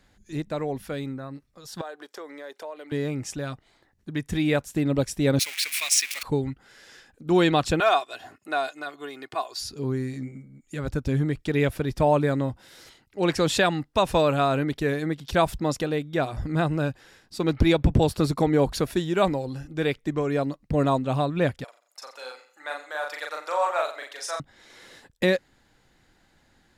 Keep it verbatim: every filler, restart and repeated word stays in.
hittar roll för in den. Sverige blir tunga, Italien blir ängsliga. Det blir tre ett, Stina Blackstenius också en fast situation. Då är matchen över när, när vi går in i paus. Och i, jag vet inte hur mycket det är för Italien och, och liksom kämpa för här, hur mycket, hur mycket kraft man ska lägga. Men eh, som ett brev på posten så kom ju också fyra noll direkt i början på den andra halvleken. Så att, men, men jag tycker att den dör väldigt mycket. Sen, eh,